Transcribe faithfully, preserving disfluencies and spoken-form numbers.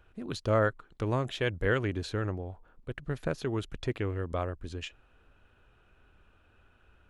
It was dark, the long shed barely discernible, but the professor was particular about our position.